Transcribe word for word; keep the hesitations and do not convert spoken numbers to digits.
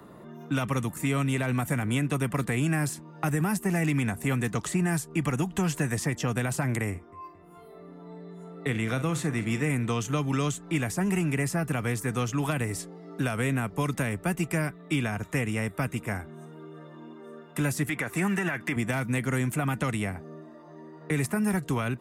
La producción y el almacenamiento de proteínas, además de la eliminación de toxinas y productos de desecho de la sangre. El hígado se divide en dos lóbulos y la sangre ingresa a través de dos lugares, la vena porta hepática y la arteria hepática. Clasificación de la actividad neuroinflamatoria. El estándar actual